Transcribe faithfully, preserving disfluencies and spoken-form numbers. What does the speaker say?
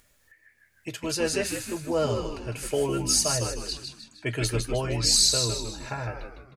It was as if the world had fallen silent because the boy's soul had.